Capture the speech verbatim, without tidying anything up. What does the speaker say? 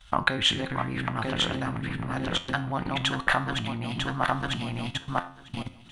Go to the ground, go to the ground, and what not to accomplish me, to accomplish me, to